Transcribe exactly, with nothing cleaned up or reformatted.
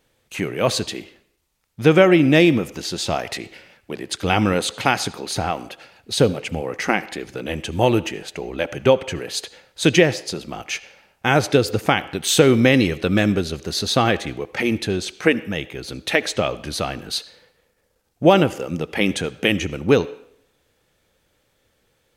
Curiosity. The very name of the society, with its glamorous classical sound, so much more attractive than entomologist or lepidopterist, suggests as much, as does the fact that so many of the members of the society were painters, printmakers, and textile designers. One of them, the painter Benjamin Wilk,